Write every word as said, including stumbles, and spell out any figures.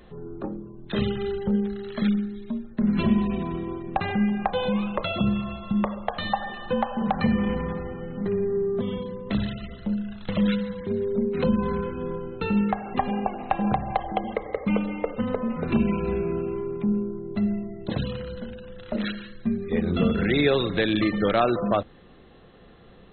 En los ríos del litoral